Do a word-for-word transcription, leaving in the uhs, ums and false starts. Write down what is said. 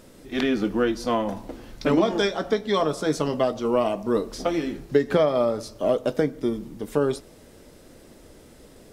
It is a great song. And one thing, I think you ought to say something about Gerard Brooks. Oh, yeah, yeah. Because uh, I think the, the first